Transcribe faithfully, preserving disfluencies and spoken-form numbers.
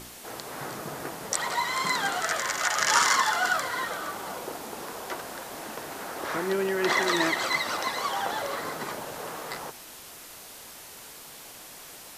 Tell me when you're ready for the next.